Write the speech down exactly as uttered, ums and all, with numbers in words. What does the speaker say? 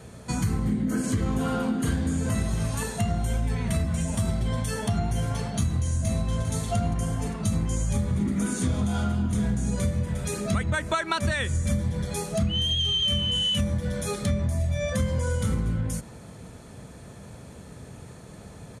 Pojď, pojď, pojď, Maty!